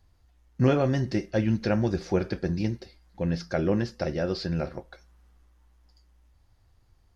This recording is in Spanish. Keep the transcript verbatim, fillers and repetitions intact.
Nuevamente hay un tramo de fuerte pendiente, con escalones tallados en la roca.